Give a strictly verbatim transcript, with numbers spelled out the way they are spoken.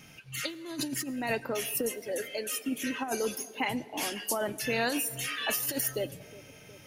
Emergency medical services in Sleepy Hollow depend on volunteers assisted.